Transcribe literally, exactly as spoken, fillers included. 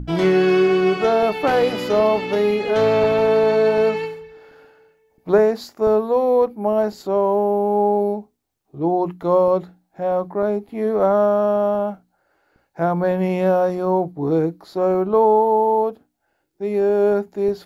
knew the face of the earth. Bless the Lord, my soul. Lord God, how great you are. How many are your works, O Lord? The earth is